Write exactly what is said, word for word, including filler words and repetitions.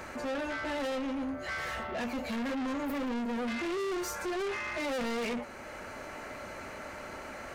Like a kind of movie that we used to hate.